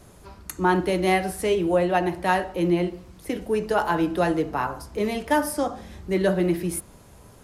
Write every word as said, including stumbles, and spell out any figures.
mantenerse y vuelvan a estar en el circuito habitual de pagos. En el caso de los beneficiarios